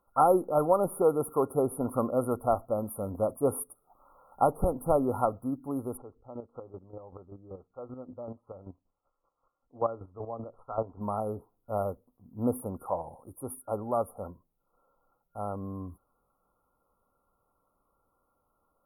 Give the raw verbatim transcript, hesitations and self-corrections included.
I, I want to share this quotation from Ezra Taft Benson that just, I can't tell you how deeply this has penetrated me over the years. President Benson was the one that signed my uh, mission call. It's just, I love him. Um,